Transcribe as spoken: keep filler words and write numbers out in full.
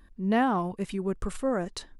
Now, if you would prefer it,